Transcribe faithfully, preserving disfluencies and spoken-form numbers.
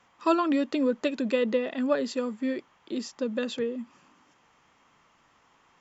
How long do you think will take to get there and what is your view is the best way